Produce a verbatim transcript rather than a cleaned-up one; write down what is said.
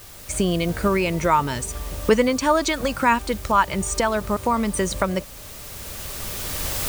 seen in Korean dramas, with an intelligently crafted plot and stellar performances from the